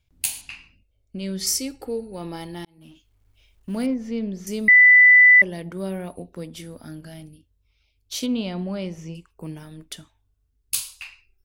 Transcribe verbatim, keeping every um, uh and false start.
Ni usiku wa manane. Mwezi mzima la duara upo juu angani. Chini ya mwezi kuna mto.